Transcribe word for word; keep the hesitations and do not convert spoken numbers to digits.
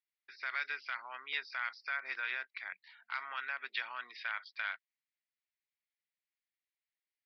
سبد سهامی سبزتر هدایت کرد، اما نه به جهانی سبزتر.